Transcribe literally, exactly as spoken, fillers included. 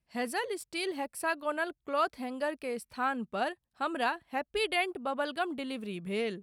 Hazel steel hexagonal cloth hanger के स्थान पर हमरा हैप्पीडेंट बबल गम डिलीवरी भेल।